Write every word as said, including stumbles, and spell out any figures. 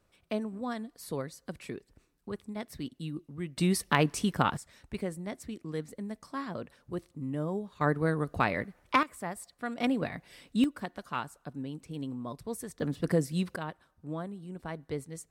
and one source of truth. With NetSuite, you reduce I T costs because NetSuite lives in the cloud with no hardware required, accessed from anywhere. You cut the cost of maintaining multiple systems because you've got one unified business